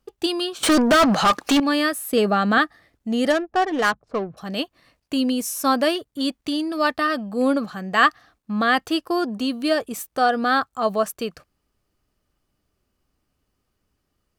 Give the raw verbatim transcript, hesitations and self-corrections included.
तिमी शुद्ध भक्तिमय सेवामा निरन्तर लाग्छौ भने तिमी सधैँ यी तिनवटा गुणभन्दा माथिको दिव्य स्तरमा अवस्थित